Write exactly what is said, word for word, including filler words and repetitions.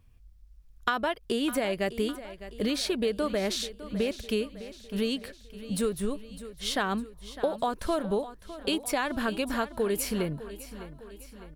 আবার এই জায়গাতেই ঋষি বেদব্যাস বেদকে ঋগ, যজুঃ, সাম ও অথর্ব এই চার ভাগে ভাগ করেছিলেন।